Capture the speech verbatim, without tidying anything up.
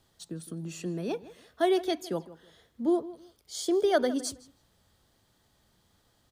başlıyorsun düşünmeye. Hareket yok. Bu şimdi ya da hiç